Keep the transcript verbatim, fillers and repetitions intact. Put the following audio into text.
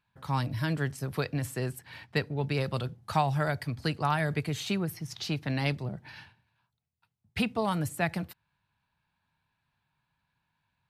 calling hundreds of witnesses that will be able to call her a complete liar because she was his chief enabler. People on the second